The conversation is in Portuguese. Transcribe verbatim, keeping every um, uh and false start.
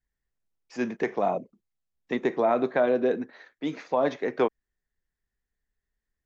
Precisa de teclado. Tem teclado, cara. De... Pink Floyd, então,